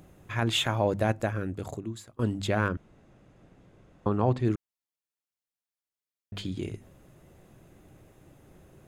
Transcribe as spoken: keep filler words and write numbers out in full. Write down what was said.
هل شهادت دهند به خلوص آن جمع آنات روکیه